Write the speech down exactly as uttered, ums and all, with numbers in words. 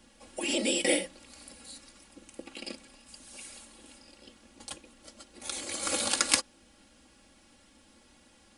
We need it.